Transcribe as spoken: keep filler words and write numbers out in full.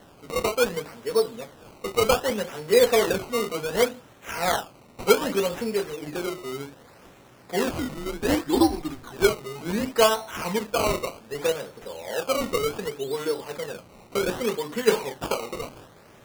그거가 있는 단계거든요. 그거가 있는 단계에서 레슨을 보면은 다 그런 그런 승계적 의대를 볼 수 있는데 여러분들은 그냥 모르니까 아무리 따라가 안 되잖아요. 그죠? 그러니까 레슨을 보려고 하잖아요. 레슨을 볼 필요가 없다.